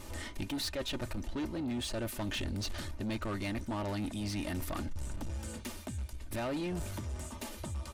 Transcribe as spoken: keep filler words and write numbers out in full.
It gives SketchUp a completely new set of functions that make organic modeling easy and fun. Value,